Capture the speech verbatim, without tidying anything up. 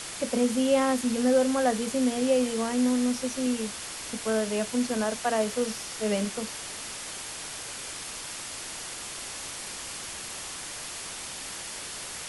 que tres días y yo me duermo a las diez y media y digo: "Ay, no, no sé si si podría funcionar para esos eventos".